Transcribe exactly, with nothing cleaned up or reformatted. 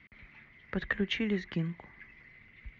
подключи лезгинку